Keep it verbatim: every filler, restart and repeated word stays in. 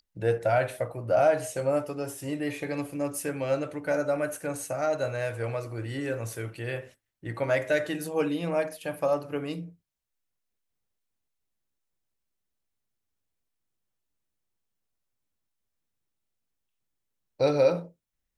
De tarde, faculdade, semana toda assim, daí chega no final de semana pro cara dar uma descansada, né? Ver umas gurias, não sei o quê. E como é que tá aqueles rolinhos lá que tu tinha falado pra mim? Aham.